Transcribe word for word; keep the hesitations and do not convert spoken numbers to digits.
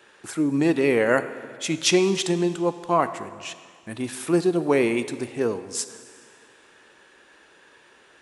Through mid-air, she changed him into a partridge, and he flitted away to the hills.